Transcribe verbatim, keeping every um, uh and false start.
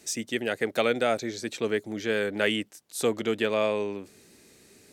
síti, v nějakém kalendáři, že si člověk může najít, co kdo dělal